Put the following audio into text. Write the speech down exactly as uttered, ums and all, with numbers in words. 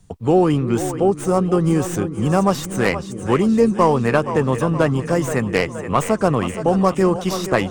ボーイングスポーツ&ニュースに生出演。五輪連覇を狙って臨んだにかい戦でまさかの一本負けを喫した